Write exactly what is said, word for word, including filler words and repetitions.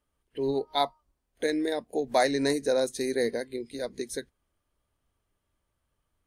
तो आप टेन में आपको बाय लेना ही ज़्यादा सही रहेगा, क्योंकि आप देख सकते